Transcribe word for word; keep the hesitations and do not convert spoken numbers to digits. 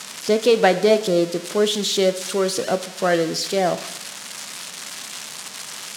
Decade by decade, the portion shifts towards the upper part of the scale.